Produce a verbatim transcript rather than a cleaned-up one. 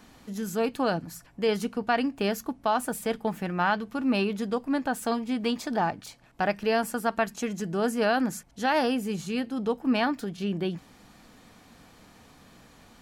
dezoito anos, desde que o parentesco possa ser confirmado por meio de documentação de identidade. Para crianças a partir de doze anos, já é exigido o documento de identidade.